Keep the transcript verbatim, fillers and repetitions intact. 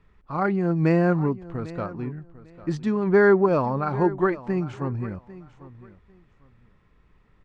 Our young man, wrote the Prescott leader, is doing very well, and I hope great things from him.